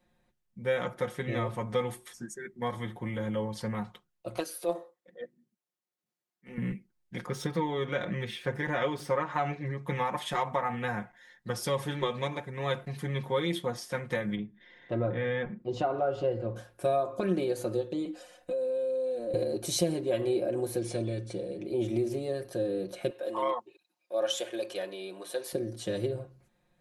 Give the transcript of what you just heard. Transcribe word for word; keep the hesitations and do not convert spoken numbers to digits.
ده اكتر فيلم ايوه. افضله في سلسله مارفل كلها لو سمعته. قصته. مم. دي قصته لا مش فاكرها قوي الصراحه، ممكن ممكن ما اعرفش اعبر عنها. بس هو فيلم اضمن لك ان هو هيكون فيلم كويس وهستمتع بيه. تمام. آه، إن شاء الله أشاهده. فقل لي يا صديقي، آه، تشاهد يعني المسلسلات الإنجليزية؟ ت- تحب أنني اه أرشح لك يعني مسلسل تشاهده؟